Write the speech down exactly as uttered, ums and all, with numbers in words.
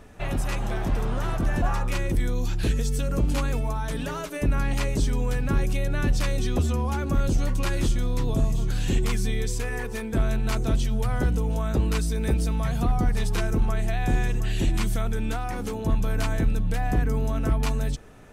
And take back the love that I gave you. It's to the point where I love and I hate you, and I cannot change you, so I must replace you. Oh, easier said than done. I thought you were the one listening to my heart instead of my head. You found another one, but I am the better one. I won't let you